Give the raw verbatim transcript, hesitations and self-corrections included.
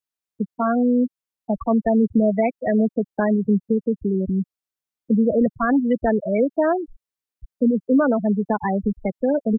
gefangen, er kommt da nicht mehr weg, er muss jetzt da in diesem Zirkus leben. Und dieser Elefant wird dann älter und ist immer noch an dieser alten Kette und